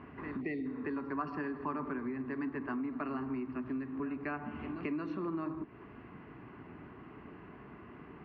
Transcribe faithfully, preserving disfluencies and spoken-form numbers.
De, de lo que va a ser el foro, pero evidentemente también para las administraciones públicas, que no solo nos